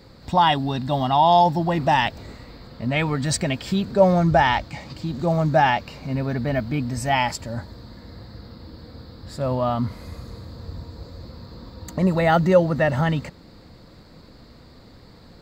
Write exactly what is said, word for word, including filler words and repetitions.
plywood going all the way back, and they were just going to keep going back, keep going back, and it would have been a big disaster. So um, anyway, I'll deal with that honey.